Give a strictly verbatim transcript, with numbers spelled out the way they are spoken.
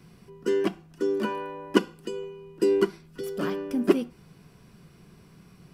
It's black and thick.